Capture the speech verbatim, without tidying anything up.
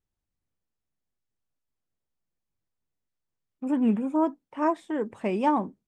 不是，你不是说他是培养？